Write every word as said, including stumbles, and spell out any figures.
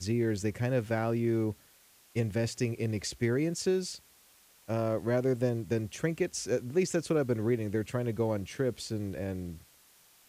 Zers, they kind of value investing in experiences uh, rather than, than trinkets. At least that's what I've been reading. They're trying to go on trips and, and